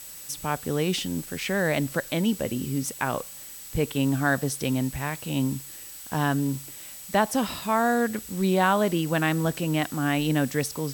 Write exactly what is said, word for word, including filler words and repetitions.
population for sure. And for anybody who's out picking, harvesting, and packing, um, that's a hard reality when I'm looking at my, you know, Driscoll's